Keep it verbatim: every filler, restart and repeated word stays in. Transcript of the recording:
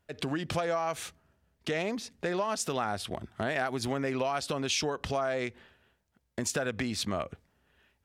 Three playoff games, they lost the last one. Right? That was when they lost on the short play instead of beast mode.